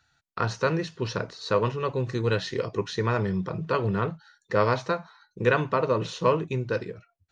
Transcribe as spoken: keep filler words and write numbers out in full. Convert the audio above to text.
Estan disposats segons una configuració aproximadament pentagonal que abasta gran part del sòl interior.